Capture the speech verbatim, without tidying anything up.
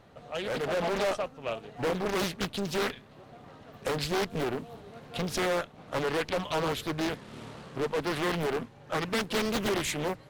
Yani ben burada, ben burada hiçbir kimse elde etmiyorum. Kimseye hani reklam amaçlı bir röportaj vermiyorum. Hani ben kendi görüşümü